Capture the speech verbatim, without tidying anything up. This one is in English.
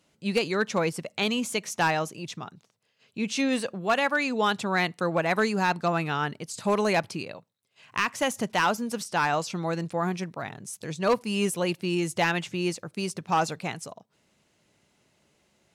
You get your choice of any six styles each month. You choose whatever you want to rent for whatever you have going on. It's totally up to you. Access to thousands of styles from more than four hundred brands. There's no fees, late fees, damage fees, or fees to pause or cancel.